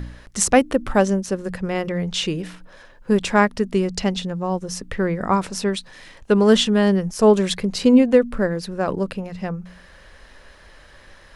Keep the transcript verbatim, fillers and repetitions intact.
Despite the presence of the commander-in-chief, who attracted the attention of all the superior officers, the militiamen and soldiers continued their prayers without looking at him.